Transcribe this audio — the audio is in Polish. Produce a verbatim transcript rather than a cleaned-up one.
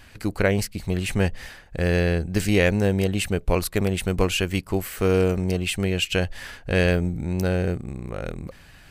ukraińskich mieliśmy dwie, mieliśmy Polskę, mieliśmy bolszewików, mieliśmy jeszcze